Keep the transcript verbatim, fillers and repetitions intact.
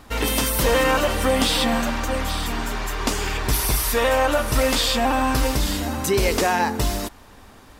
It's a celebration. It's a celebration. Dear God,